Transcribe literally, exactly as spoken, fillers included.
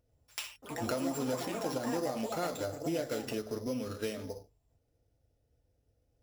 nkamuguza sente zange rwa mukaaga kuyagarukire kuruga omu rurembo.